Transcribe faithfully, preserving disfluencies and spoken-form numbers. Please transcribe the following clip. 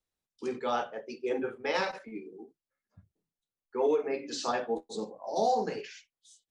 we've got at the end of Matthew, go and make disciples of all nations.